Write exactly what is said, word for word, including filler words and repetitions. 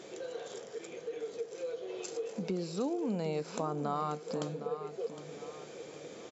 безумные фанаты